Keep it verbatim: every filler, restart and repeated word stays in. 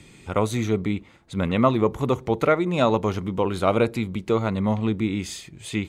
Hrozí, že by sme nemali v obchodoch potraviny, alebo že by boli zavretí v bytoch a nemohli by ísť si